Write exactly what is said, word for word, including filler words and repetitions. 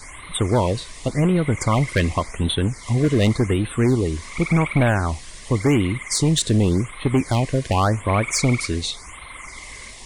So was, at any other time, friend Hopkinson, I would lend to thee freely, but not now, for thee, seems to me, to be out of thy right senses.